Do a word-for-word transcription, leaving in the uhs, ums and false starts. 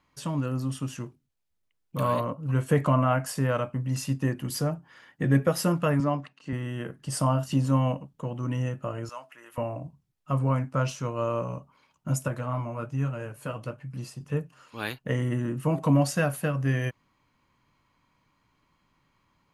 des réseaux sociaux. Ouais. Euh, le fait qu'on a accès à la publicité et tout ça. Il y a des personnes, par exemple, qui, qui sont artisans cordonniers, par exemple, ils vont avoir une page sur euh, Instagram, on va dire, et faire de la publicité. Ouais. Et ils vont commencer à faire des